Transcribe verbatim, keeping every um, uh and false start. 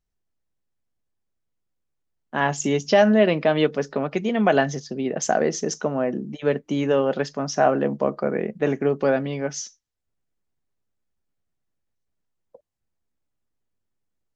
Así es, Chandler, en cambio, pues como que tiene un balance en su vida, ¿sabes? Es como el divertido, responsable un poco de- del grupo de amigos.